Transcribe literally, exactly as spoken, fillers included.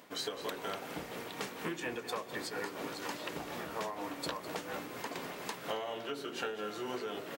Stuff like that. Who'd you end up talking to today? How long were you talking to them? Um, just the trainers. It wasn't